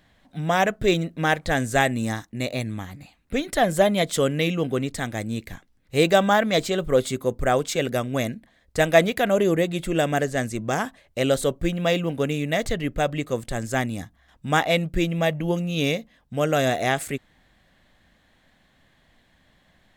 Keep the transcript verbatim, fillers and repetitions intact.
mar piny mar Tanzania ne en mane? Piny Tanzania chon ne iluongo ni Tanganyika. E higa mar mia achiel prochiko prauchiel gang'wen, Tanganyika noriwre gi chula mar Zanzibar e loso piny ma iluongo ni United Republic of Tanzania, ma en piny maduong'ie moloyo e Afrika.